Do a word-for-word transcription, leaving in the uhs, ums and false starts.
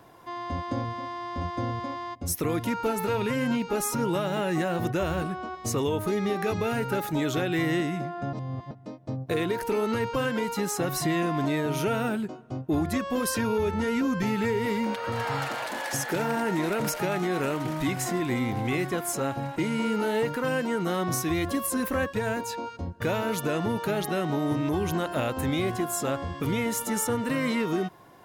Строки поздравлений посылая вдаль, слов и мегабайтов не жалей. Электронной памяти совсем не жаль, у Депо сегодня юбилей. Сканером, сканером пиксели метятся, и на экране нам светит цифра пять. Каждому, каждому нужно отметиться вместе с Андреевым